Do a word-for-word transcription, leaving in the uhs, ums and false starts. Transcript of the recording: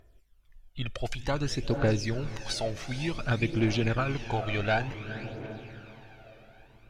Il profita de cette occasion pour s'enfuir avec le général Coriolan.